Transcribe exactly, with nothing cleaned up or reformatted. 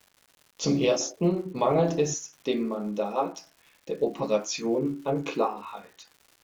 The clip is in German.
Zum Ersten mangelt es dem Mandat der Operation an Klarheit.